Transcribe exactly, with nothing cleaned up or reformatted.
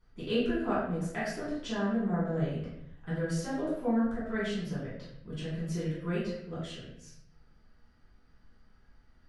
The apricot makes excellent jam and marmalade, and there are several foreign preparations of it, which are considered great luxuries.